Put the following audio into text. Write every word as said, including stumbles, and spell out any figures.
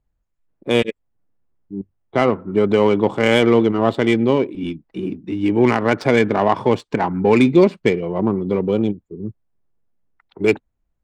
Eh, claro, yo tengo que coger lo que me va saliendo y, y- y llevo una racha de trabajos trambólicos, pero vamos, no te lo puedo ni imaginar.